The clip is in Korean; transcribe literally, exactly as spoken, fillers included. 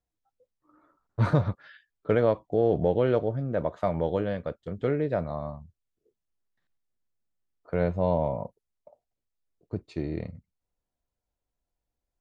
그래갖고 먹으려고 했는데 막상 먹으려니까 좀 쫄리잖아. 그래서, 그치.